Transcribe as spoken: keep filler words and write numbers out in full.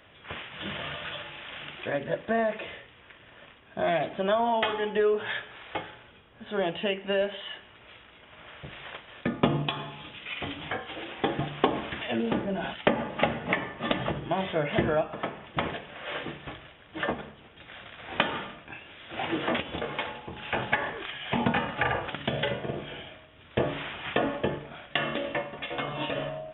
Drag that back. Alright, so now all we're going to do is we're going to take this and we're going to mount our header up.